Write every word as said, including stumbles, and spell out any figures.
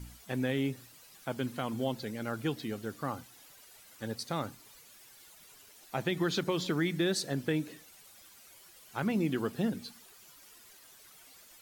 and they have been found wanting and are guilty of their crime. And it's time. I think we're supposed to read this and think, I may need to repent.